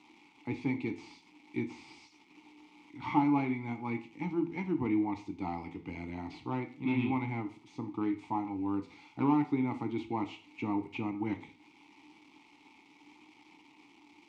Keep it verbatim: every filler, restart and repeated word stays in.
I think it's it's highlighting that like every everybody wants to die like a badass, right? You know, mm-hmm. you want to have some great final words. Ironically enough, I just watched John, John Wick.